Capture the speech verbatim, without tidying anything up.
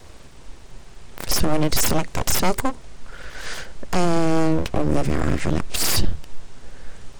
So we need to select that circle, and remove our overlaps.